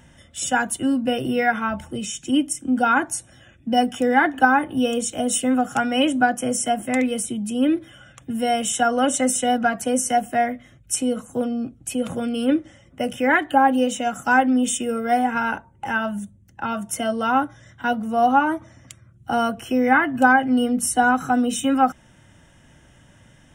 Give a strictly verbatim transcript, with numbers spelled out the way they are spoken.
שתו בעיר הפלישתית גת. בקריית גת יש עשרים וחמישה בתי ספר יסודיים ו-שלוש עשרה בתי ספר תיכוניים. בקריית גת יש אחד משיעורי האבטלה הגבוהה. קריית גת נמצא חמישים